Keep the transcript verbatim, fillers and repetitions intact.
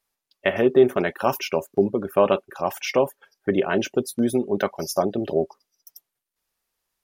Er hält den von der Kraftstoffpumpe geförderten Kraftstoff für die Einspritzdüsen unter konstantem Druck.